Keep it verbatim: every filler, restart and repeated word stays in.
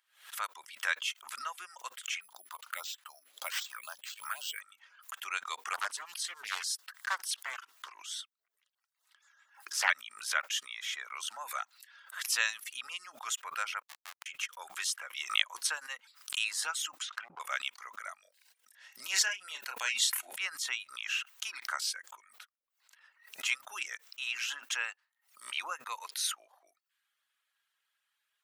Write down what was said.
Trzeba powitać w nowym odcinku podcastu Pasjonaci Marzeń, którego prowadzącym jest Kacper Prus. Zanim zacznie się rozmowa, chcę w imieniu gospodarza prosić o wystawienie oceny i zasubskrybowanie programu. Nie zajmie to Państwu więcej niż kilka sekund. Dziękuję i życzę miłego odsłuchu.